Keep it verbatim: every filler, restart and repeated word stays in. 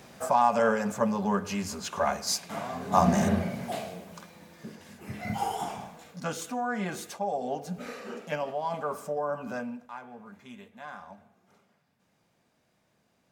Father, and from the Lord Jesus Christ. Amen. The story is told in a longer form than I will repeat it now.